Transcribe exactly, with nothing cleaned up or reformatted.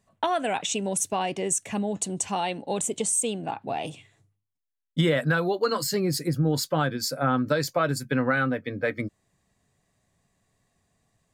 Are there actually more spiders come autumn time, or does it just seem that way? Yeah, no, what we're not seeing is, is more spiders. Um, those spiders have been around. They've been they've been